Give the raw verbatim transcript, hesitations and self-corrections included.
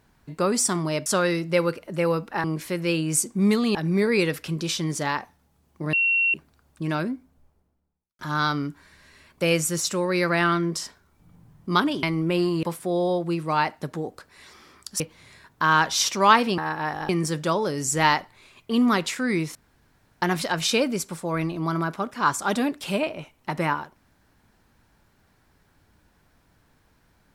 go somewhere. So there were there were um, for these million a myriad of conditions that were, you know. Um, there's the story around money and me before we write the book, so, uh, striving uh, millions of dollars that in my truth, and I've I've shared this before in, in one of my podcasts, I don't care about.